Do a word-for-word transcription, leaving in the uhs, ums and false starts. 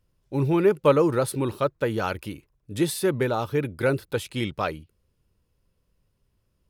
انہوں نے پلؤ رسم الخط تیار کی جس سے بالآخر گرنتھ تشکیل پائی۔